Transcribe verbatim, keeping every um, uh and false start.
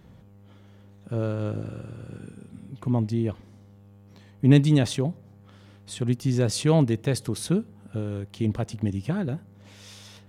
euh, comment dire, une indignation sur l'utilisation des tests osseux, euh, qui est une pratique médicale, hein,